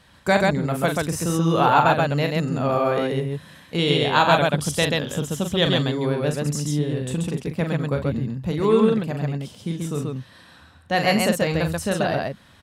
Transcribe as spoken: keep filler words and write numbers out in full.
gør den jo, når folk skal sidde og arbejde om natten og øh, øh, arbejder konstant, altså, så bliver man jo, hvad skal man sige, tyndsligt. Det kan man godt i en periode, men kan man ikke hele tiden. Der er en ansat, der fortæller, at